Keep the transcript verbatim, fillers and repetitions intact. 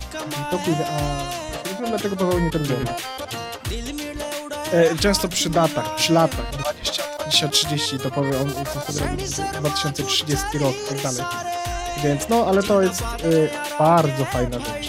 To a dlatego Paweł nie ten dom. E, często przy datach, przy latach, dwadzieścia, dwadzieścia, trzydzieści, to powie on, co wtedy robi, dwa tysiące trzydziesty rok i tak dalej. Więc no, ale to jest y, bardzo fajna rzecz.